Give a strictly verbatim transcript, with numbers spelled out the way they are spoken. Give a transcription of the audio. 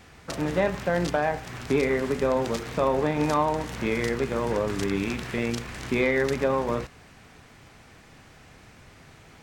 The dance turned back, here we go a sowing, oh, here we go a reaping, here we go a